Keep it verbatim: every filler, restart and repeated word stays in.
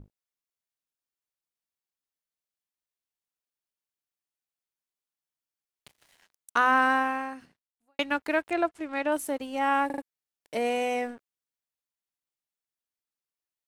Ah, bueno, creo que lo primero sería eh,